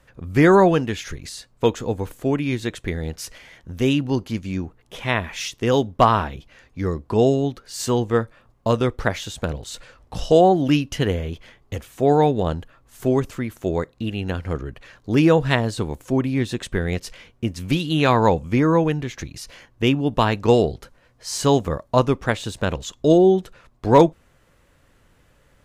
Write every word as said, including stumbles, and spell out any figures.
Vero Industries, folks, over forty years experience, they will give you cash. They'll buy your gold, silver, other precious metals. Call Lee today at four oh one, four three four, eight nine zero zero. Leo has over forty years experience. It's V E R O, Vero Industries. They will buy gold, silver, other precious metals, old, broke,